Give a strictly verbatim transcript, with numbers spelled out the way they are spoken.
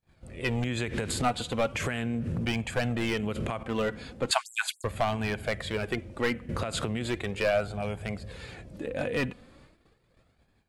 in music that's not just about trend, being trendy and what's popular, but something that profoundly affects you. And I think great classical music and jazz and other things, it